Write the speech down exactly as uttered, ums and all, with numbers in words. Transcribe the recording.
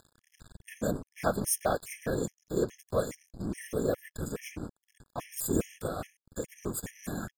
Then, having Scott carry the play in the position, I'll see if uh, they prove it there.